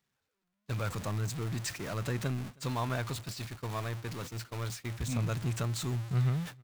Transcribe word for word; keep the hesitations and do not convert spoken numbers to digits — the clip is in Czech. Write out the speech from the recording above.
nebo jako tanec byl vždycky, ale tady ten, co máme jako specifikovaný pět latinskoamerických, pět standardních tanců, mm-hmm.